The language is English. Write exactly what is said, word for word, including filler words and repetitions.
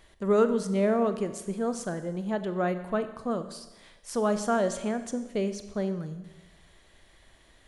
The road was narrow against the hillside, and he had to ride quite close, so I saw his handsome face plainly.